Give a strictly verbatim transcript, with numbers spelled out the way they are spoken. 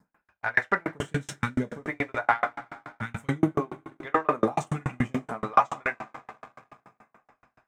unexpected questions, and we are putting into the app, and for you to get on to the last minute revision and the last minute